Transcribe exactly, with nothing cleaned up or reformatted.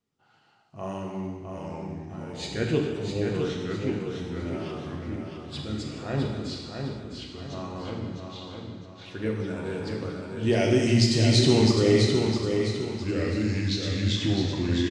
Um, um, I scheduled it, scheduled it, scheduled it, uh, spend some time with this, time with this, um, I forget when that is, but yeah, he's, he's doing great, he's doing great, yeah, he's, he's doing great.